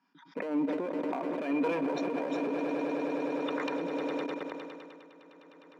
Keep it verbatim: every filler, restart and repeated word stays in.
Pronto a prendere il vostro posto.